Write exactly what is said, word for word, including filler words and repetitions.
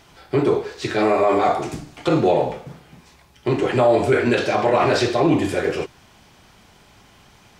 فهمتوا؟ سي كان انا معكم قلبوا رب. فهمتوا؟ حنا الناس تاع برا حنا سي طالون ديفيرونس.